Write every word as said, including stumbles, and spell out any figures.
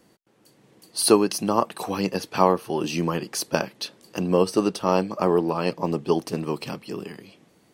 So it's not quite as powerful as you might expect, and most of the time I rely on the built-in vocabulary.